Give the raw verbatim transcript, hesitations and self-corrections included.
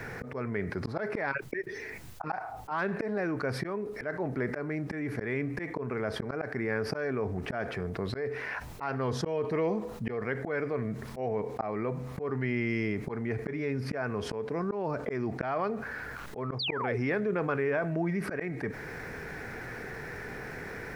actualmente. Tú sabes que antes, a, antes la educación era completamente diferente con relación a la crianza de los muchachos. Entonces, a nosotros, yo recuerdo, ojo, hablo por mi, por mi experiencia, a nosotros nos educaban o nos corregían de una manera muy diferente.